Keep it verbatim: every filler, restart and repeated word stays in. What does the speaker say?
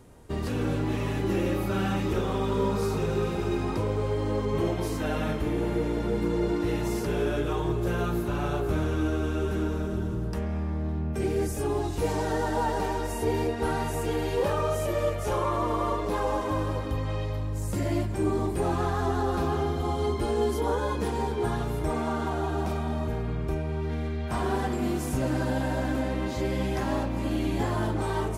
J'ai appris à